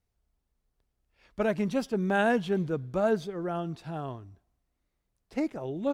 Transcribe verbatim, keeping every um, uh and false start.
But I can just imagine the buzz around town. Take a look